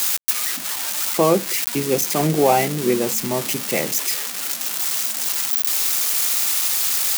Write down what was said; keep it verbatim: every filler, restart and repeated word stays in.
Port is a strong wine with a smoky taste.